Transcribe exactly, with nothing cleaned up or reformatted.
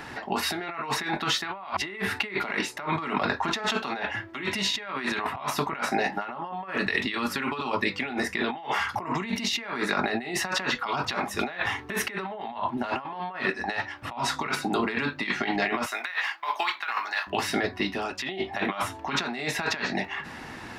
おすすめの路線としては ジェイエフケー からイスタンブールまで、こちらちょっとねブリティッシュエアウェイズのファーストクラスねななまんマイルで利用することができるんですけども、このブリティッシュエアウェイズはね燃油サーチャージかかっちゃうんですよね。ですけども、まあ、ななまんマイルでねファーストクラスに乗れるっていう風になりますんで、まあ、こういったのもねおすすめっていった形になります。こちら燃油サーチャージね